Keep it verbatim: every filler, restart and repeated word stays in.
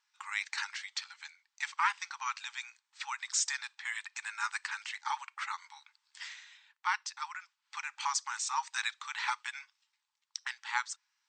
great country to live in. If I think about living for an extended period in another country, I would crumble. But I wouldn't put it past myself that it could happen, and perhaps